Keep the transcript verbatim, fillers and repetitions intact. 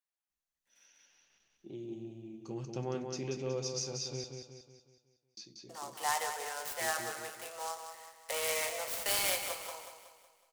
Y como estamos en Chile, todo eso se hace. Sí, sí. No, claro, pero o sea, por último, eh, no sé, como